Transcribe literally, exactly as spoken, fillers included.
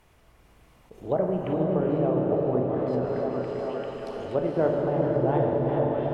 What are we doing for ourselves before it works out? What is our plan of life?